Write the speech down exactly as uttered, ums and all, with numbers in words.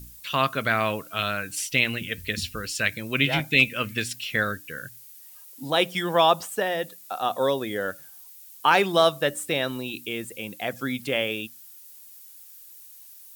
talk about uh, Stanley Ipkiss for a second. What did yeah. you think of this character? Like you, Rob, said uh, earlier, I love that Stanley is an everyday